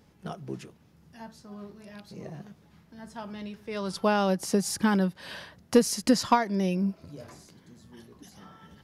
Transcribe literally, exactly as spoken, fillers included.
not Buju. Absolutely, absolutely. Yeah. And that's how many feel as well. It's it's kind of dis disheartening. Yes.